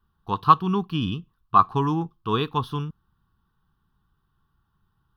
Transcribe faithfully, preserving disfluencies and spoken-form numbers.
কথাটোনো কি পাখৰু তয়ে কচোন